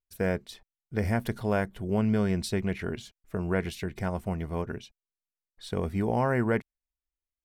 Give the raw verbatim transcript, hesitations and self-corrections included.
that they have to collect one million signatures from registered California voters. So if you are a registered